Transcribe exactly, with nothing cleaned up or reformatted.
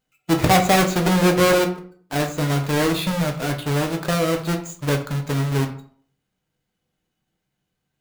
It has also been reported as an alteration of archaeological objects that contain loot.